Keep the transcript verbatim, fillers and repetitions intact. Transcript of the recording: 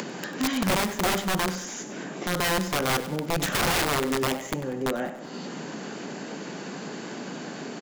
Let's watch all those sometimes uh, like movie drama or relaxing only, right?